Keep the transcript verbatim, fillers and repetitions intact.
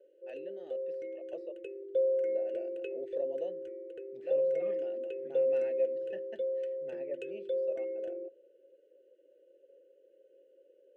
قال لنا قصه رقاصه. لا لا لا وفي رمضان لا بصراحه ما ما, ما عجبني ما عجبنيش بصراحه. لا لا